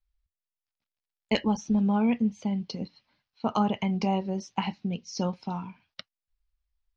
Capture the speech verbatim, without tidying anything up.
It was my moral incentive for all the endeavours I have made so far.